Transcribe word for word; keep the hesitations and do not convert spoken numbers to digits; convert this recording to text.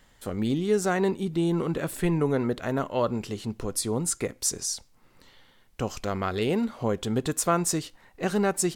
Familie seinen Ideen und Erfindungen mit einer ordentlichen Portion Skepsis. Tochter Marleen, heute Mitte zwanzig, erinnert sich